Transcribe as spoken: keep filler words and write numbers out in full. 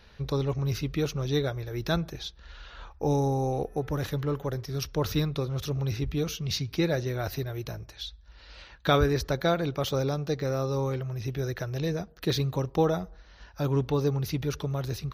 En todos los municipios no llega a mil habitantes. O, o, por ejemplo, el cuarenta y dos por ciento de nuestros municipios ni siquiera llega a cien habitantes. Cabe destacar el paso adelante que ha dado el municipio de Candeleda, que se incorpora al grupo de municipios con más de cinco